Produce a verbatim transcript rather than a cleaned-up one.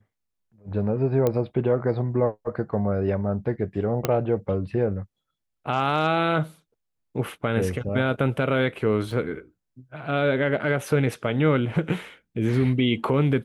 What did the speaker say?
Yo no sé si vos has pillado que es un bloque como de diamante que tira un rayo para el cielo. Ah, uf, pan, es que me Esa, da tanta rabia que vos eh, haga- hagas todo en español. Ese es un beacon de